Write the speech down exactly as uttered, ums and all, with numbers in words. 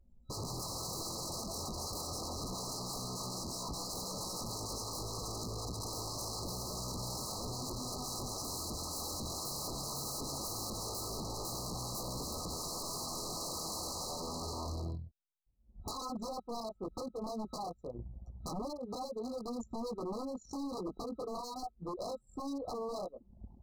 For paper manufacturing. I'm really glad to introduce to you the new seed of the paper line, the S C eleven.